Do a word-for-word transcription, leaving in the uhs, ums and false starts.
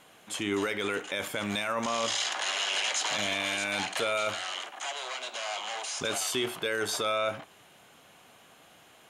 to regular F M narrow mode, and uh, let's see if there's uh,